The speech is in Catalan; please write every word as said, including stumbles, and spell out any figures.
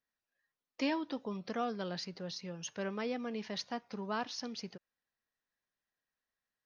Té autocontrol de les situacions, però mai ha manifestat trobar-se amb situacions.